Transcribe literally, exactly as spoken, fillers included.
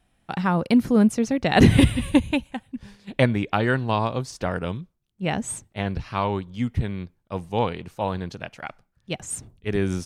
how influencers are dead. And the iron law of stardom. Yes. And how you can avoid falling into that trap. Yes. It is